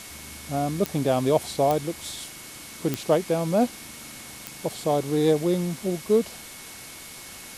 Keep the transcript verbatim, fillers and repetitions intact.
Um, looking down the offside, looks pretty straight down there. Offside rear wing, all good.